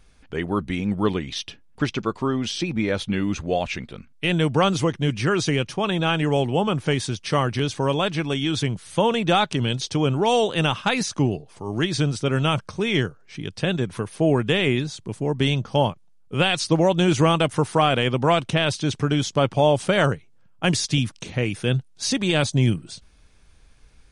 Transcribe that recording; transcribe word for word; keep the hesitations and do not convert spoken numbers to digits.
They were being released. Christopher Cruz, C B S News, Washington. In New Brunswick, New Jersey, a twenty-nine-year-old woman faces charges for allegedly using phony documents to enroll in a high school for reasons that are not clear. She attended for four days before being caught. That's the World News Roundup for Friday. The broadcast is produced by Paul Ferry. I'm Steve Kathan, C B S News.